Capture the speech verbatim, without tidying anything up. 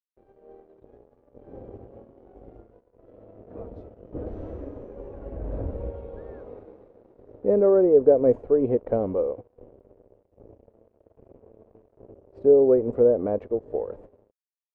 And already I've got my three-hit combo. Still waiting for that magical fourth.